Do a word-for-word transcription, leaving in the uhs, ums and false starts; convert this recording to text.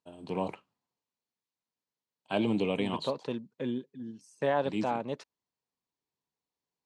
دولار، اقل من دولارين اقصد. بطاقة ال... ال... السعر بتاع ليزي. نتفليكس